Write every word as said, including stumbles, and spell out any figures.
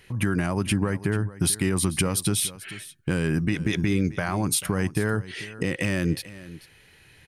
your analogy right there, the scales of justice uh, be, be, being balanced right there. And